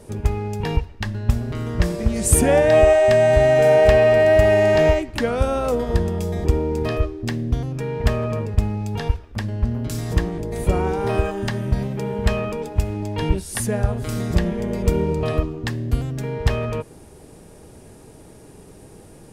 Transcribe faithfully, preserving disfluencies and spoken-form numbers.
And you say go. Find yourself new.